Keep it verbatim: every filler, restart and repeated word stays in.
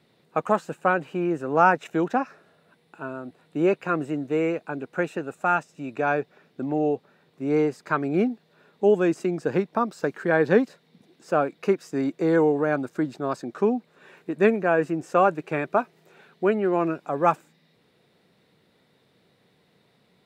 Across the front here is a large filter. Um, the air comes in there under pressure. The faster you go, the more the air's coming in. All these things are heat pumps, they create heat, so it keeps the air all around the fridge nice and cool. It then goes inside the camper. When you're on a rough